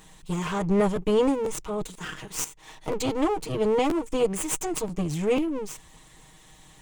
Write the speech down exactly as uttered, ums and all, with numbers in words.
He had never been in this part of the house, and did not even know of the existence of these rooms.